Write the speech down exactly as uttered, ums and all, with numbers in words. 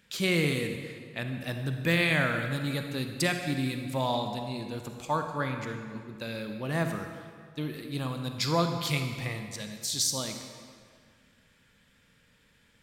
kid and and the bear, and then you get the deputy involved, and you, there's the park ranger, and the whatever, there, you know, and the drug kingpins, and it's just like,